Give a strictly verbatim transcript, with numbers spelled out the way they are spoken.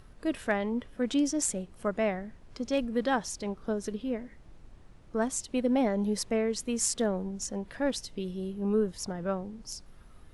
Good friend, for Jesus' sake forbear to dig the dust and close it here. Blessed be the man who spares these stones, and cursed be he who moves my bones.